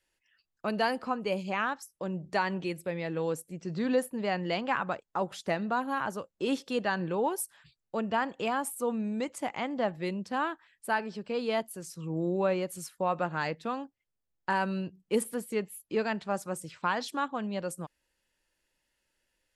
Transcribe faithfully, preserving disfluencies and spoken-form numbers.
Und dann kommt der Herbst und dann geht es bei mir los. Die To-Do-Listen werden länger, aber auch stemmbarer. Also ich gehe dann los und dann erst so Mitte, Ende Winter sage ich, okay, jetzt ist Ruhe, jetzt ist Vorbereitung. Ähm, ist das jetzt irgendwas, was ich falsch mache und mir das noch